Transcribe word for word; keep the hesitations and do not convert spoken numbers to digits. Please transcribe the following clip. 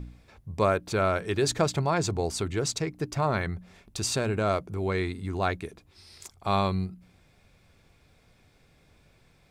But uh, it is customizable, so just take the time to set it up the way you like it. Um,